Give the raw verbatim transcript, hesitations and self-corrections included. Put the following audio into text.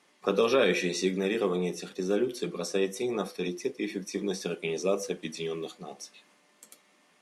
Продолжающееся игнорирование этих резолюций бросает тень на авторитет и эффективность Организации Объединенных Наций.